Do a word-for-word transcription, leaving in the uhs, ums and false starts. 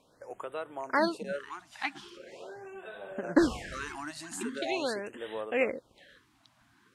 O kadar mantıklı şeyler var ki. Origins de aynı şekilde bu arada. Okay.